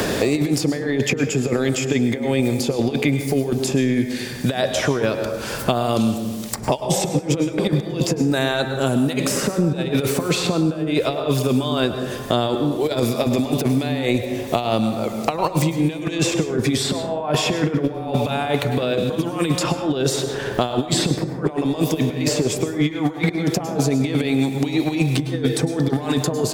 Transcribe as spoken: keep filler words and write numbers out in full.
and even some area churches that are interested in going, and so looking forward to that trip. Um, Also, there's a note in your bulletin that uh, next Sunday, the first Sunday of the month, uh, of, of the month of May, um, I don't know if you noticed or if you saw, I shared it a while back, but Brother Ronnie told us uh, we support on a monthly basis through your regular tithes and giving, we, we give toward the Ronnie Tullis